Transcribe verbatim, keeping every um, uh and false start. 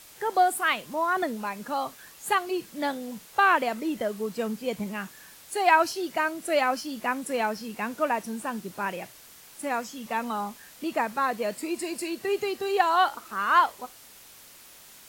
搁无使满两万块，送你两百粒米德牛浆这糖啊！最后四天，最后四天，最后四天，搁来剩送一百粒。最后四天哦，你家把着吹吹吹，对对对哦，好。